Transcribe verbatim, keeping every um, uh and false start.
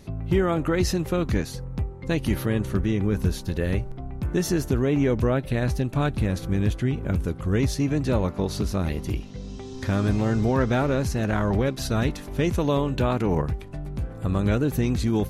here on Grace in Focus. Thank you, friend, for being with us today. This is the radio broadcast and podcast ministry of the Grace Evangelical Society. Come and learn more about us at our website, faith alone dot org. Among other things, you will